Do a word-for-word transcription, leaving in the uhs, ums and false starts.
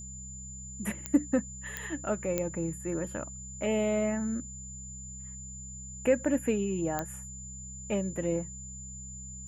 Ok, ok, sigo yo. Em, ¿qué preferirías entre